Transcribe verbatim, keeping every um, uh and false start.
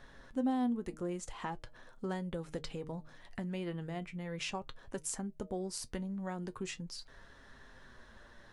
The man with the glazed hat leaned over the table and made an imaginary shot that sent the ball spinning round the cushions.